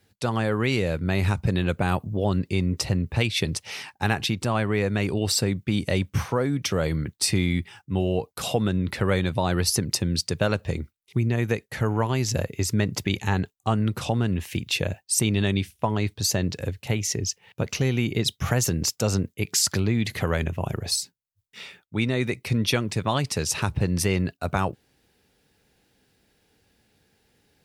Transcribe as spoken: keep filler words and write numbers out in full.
diarrhea may happen in about one in ten patients. And actually diarrhea may also be a prodrome to more common coronavirus symptoms developing. We know that coryza is meant to be an uncommon feature seen in only five percent of cases, but clearly its presence doesn't exclude coronavirus. We know that conjunctivitis happens in about